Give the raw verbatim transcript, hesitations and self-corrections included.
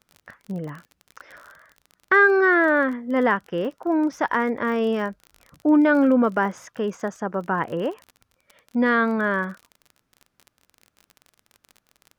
nila. Ang uh, lalaki kung saan ay uh, unang lumabas kaysa sa babae ng uh,